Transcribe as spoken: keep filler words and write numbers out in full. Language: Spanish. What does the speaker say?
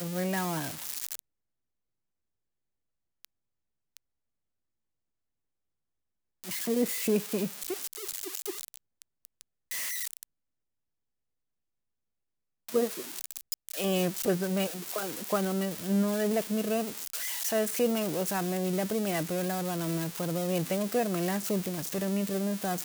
relavado. Sí. Pues, eh, pues me, cuan- cuando, me, no de Black Mirror, sabes que me, o sea, me vi la primera, pero la verdad no me acuerdo bien. Tengo que verme las últimas, pero mientras me estabas